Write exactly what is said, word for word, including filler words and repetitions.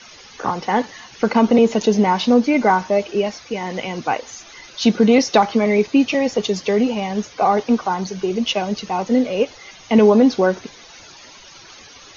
content for companies such as National Geographic, E S P N, and Vice. She produced documentary features such as Dirty Hands, The Art and Crimes of David Cho in two thousand eight, and A Woman's Work